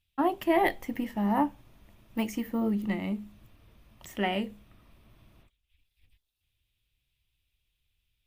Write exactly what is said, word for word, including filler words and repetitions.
I like it, to be fair. Makes you feel, you know, slay.